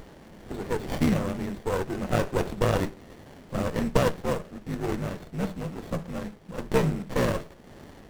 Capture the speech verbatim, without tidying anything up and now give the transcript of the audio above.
has a key on installed in a high-flex body. Uh, and by itself would be really nice. And that's, one, that's something I, I've done in the past.